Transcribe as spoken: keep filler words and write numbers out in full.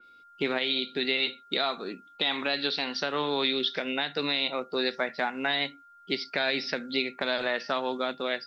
कि भाई तुझे या कैमरा जो सेंसर हो वो यूज करना है तुम्हें और तुझे पहचानना है कि इसका इस सब्जी का कलर ऐसा होगा तो ऐसा